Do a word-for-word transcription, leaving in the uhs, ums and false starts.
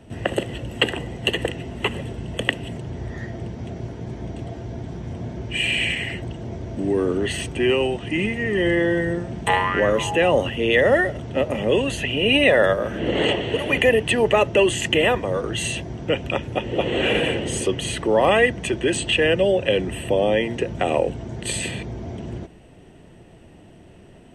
Shh. We're still here. We're still here? Uh, who's here? What are we gonna do about those scammers? Subscribe to this channel and find out.